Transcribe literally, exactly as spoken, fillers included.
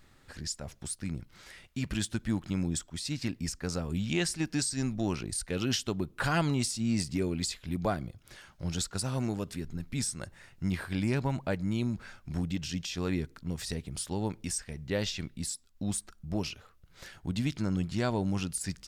Христа в пустыне. И приступил к нему искуситель и сказал: «Если ты Сын Божий, скажи, чтобы камни сии сделались хлебами». Он же сказал ему в ответ: написано: «Не хлебом одним будет жить человек, но всяким словом, исходящим из уст Божьих». Удивительно, но дьявол может